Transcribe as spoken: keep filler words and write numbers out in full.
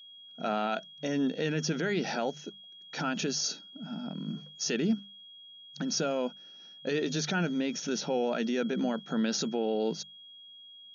Uh, and, and it's a very health conscious um, city. And so it just kind of makes this whole idea a bit more permissible.